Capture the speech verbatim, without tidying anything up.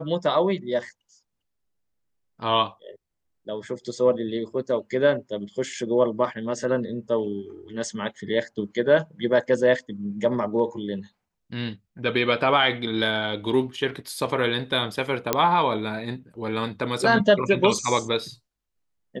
موتة قوي اليخت. اه. لو شفت صور لليخوتة وكده، انت بتخش جوه البحر مثلا انت وناس معاك في اليخت وكده، بيبقى كذا يخت بنتجمع جوه كلنا. امم ده بيبقى تبع الجروب شركة السفر اللي انت مسافر تبعها، ولا انت ولا انت لا مثلا انت بتروح انت واصحابك بتبص، بس؟